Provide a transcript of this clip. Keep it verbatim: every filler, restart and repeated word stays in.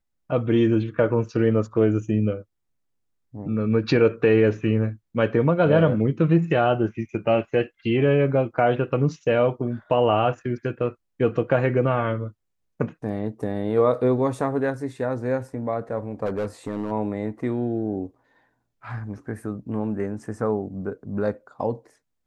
a brisa de ficar construindo as coisas assim no, Hum. no, no tiroteio, assim, né? Mas tem uma galera É, muito viciada, assim, você tá, você atira e a ga- o cara já tá no céu com um palácio e você tá, eu tô carregando a arma. tem, tem. Eu, eu gostava de assistir, às vezes assim, bate a vontade de assistir anualmente o. Ai, me esqueci o nome dele, não sei se é o Bla- Blackout.